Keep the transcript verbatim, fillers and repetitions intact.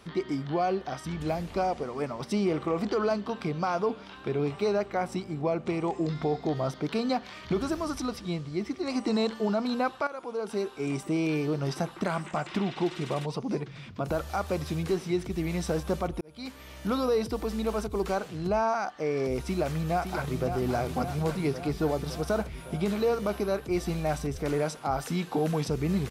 igual así blanca, pero bueno, sí, el clorofito blanco quemado, pero que queda casi igual, pero un poco más pequeña. Lo que hacemos es lo siguiente, y es que tiene que tener una mina para poder hacer este, bueno, esta trampa truco que vamos a poder matar a personitas si es que te vienes a esta parte de aquí. Luego de esto, pues mira, vas a colocar la, eh, sí, la mina sí, arriba mina, de la cuatrimoto, y es que esto va a traspasar, y que en realidad va a quedar es en las escaleras, así como estás viendo.